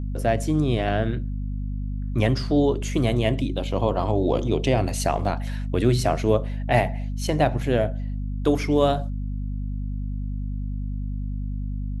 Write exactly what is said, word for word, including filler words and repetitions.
在今年年初，去年年底的时候，然后我有这样的想法，我就想说，哎，现在不是都说